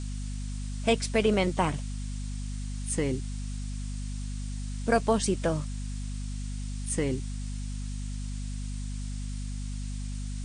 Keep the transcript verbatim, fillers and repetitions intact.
Experimentar. Цель. Propósito. Цель.